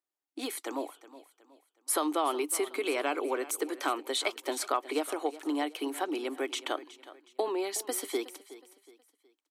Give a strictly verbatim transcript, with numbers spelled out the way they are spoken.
Giftermål. Som vanligt cirkulerar årets debutanters äktenskapliga förhoppningar kring familjen Bridgerton. Och mer specifikt